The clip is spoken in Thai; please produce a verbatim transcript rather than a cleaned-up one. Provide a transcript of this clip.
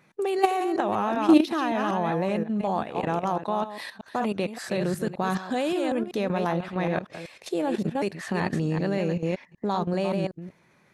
ไม่เล่น แต่ว่าพี่ชายเราอะเล่นบ่อย แล้วเราก็ตอนเด็ก ๆ เคยรู้สึกว่า เฮ้ย มันเป็นเกมอะไร ทำไมแบบพี่เราถึงติดขนาดนี้ ก็เลยลองเล่น